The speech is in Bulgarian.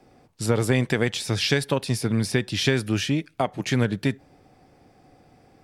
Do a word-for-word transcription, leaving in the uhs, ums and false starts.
Заразените вече са шестстотин седемдесет и шест души, а починалите